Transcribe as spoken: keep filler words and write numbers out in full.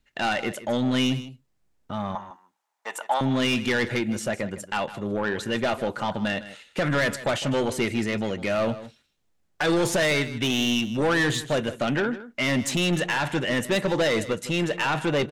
Uh, it's only um, it's only Gary Payton the second that's out for the Warriors, so they've got a full complement. Kevin Durant's questionable. We'll see if he's able to go. I will say the Warriors just played the Thunder, and teams after the, and it's been a couple days, but teams after they